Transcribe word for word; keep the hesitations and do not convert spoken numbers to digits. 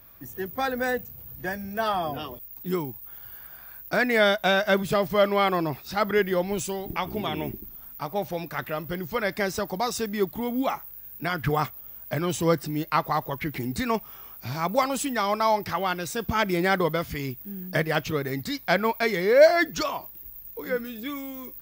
is in parliament then now. now. Yo. Any uh uh we shall for no no. Sabre di omo so akoma no. Akọ from kakra mpanifo na kan se koba se bi ekuro wu a na dwoa. Eno so atimi akwa akotwetwe nti no. Abo no so nya ona onka wa ne se pa de nya de obefe. E de atwero de nti eno eye ejo. Oye mizu